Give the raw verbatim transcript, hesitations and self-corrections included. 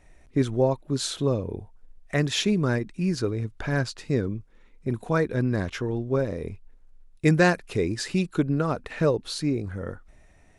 His walk was slow, and she might easily have passed him in quite a natural way. In that case he could not help seeing her.